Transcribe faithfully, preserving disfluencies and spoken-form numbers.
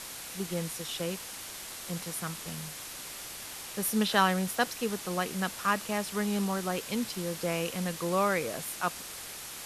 begins to shape into something. This is Michelle Irene Stupski with the Lighten Up Podcast, bringing more light into your day in a glorious, up